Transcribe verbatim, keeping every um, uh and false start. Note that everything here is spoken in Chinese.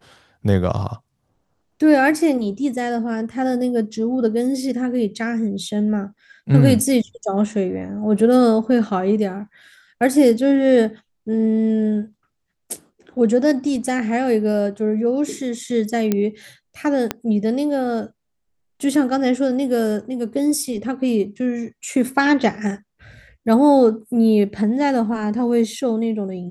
那个哈。对，而且你地栽的话，它的那个植物的根系它可以扎很深嘛，它可以嗯自己去找水源，我觉得会好一点儿。而且就是，嗯，我觉得地栽还有一个就是优势是在于它的你的那个，就像刚才说的那个那个根系，它可以就是去发展，然后你盆栽的话，它会受那种的影